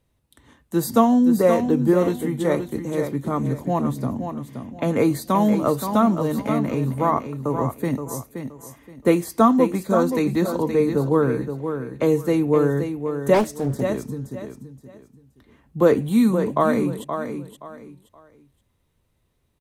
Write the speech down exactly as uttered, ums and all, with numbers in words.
The stone the that the builders that the rejected has become has the cornerstone, cornerstone, and a stone, and a of, stone stumbling of stumbling and a rock and a of rock offense. Of offense. They stumble they because stumble they disobeyed the word, the word as they were, as they were destined, to, destined do. to do. But you, but are, you a, are a